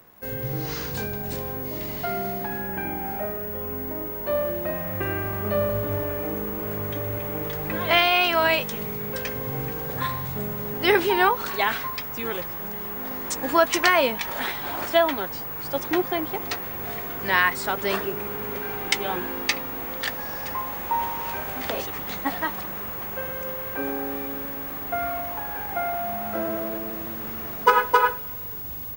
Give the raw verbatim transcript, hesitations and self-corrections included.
Hey, hoi. Durf je nog? Ja, tuurlijk. Hoeveel heb je bij je? tweehonderd. Is dat genoeg, denk je? Nou, zat denk ik. Jan. Oké. Okay.